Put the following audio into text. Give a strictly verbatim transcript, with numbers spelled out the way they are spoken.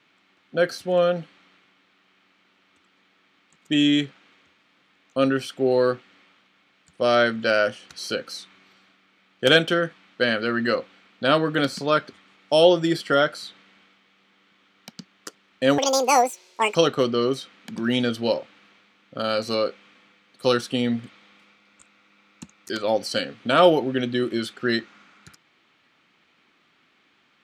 Next one, B underscore five dash six. Hit enter, bam, there we go. Now we're going to select all of these tracks, and we're going to name those, or color code those, green as well. Uh, so color scheme is all the same. Now what we're going to do is create